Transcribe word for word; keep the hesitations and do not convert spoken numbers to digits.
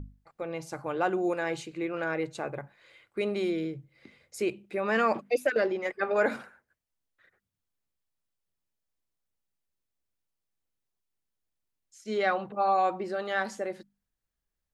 connessa con la luna, i cicli lunari, eccetera. Quindi sì, più o meno questa è la linea di lavoro. Sì, è un po' bisogna essere